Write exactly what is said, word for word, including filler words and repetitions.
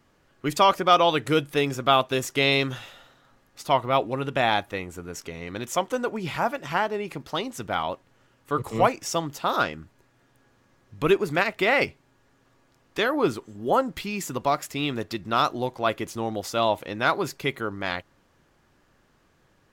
We've talked about all the good things about this game. Let's talk about one of the bad things of this game. And it's something that we haven't had any complaints about for mm-hmm. quite some time. But it was Matt Gay. There was one piece of the Bucs team that did not look like its normal self, and that was kicker Matt.